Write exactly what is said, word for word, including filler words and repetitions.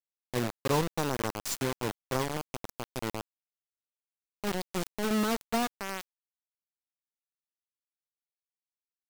confronta la grabación del trauma que está creando. Pero si está más bajo,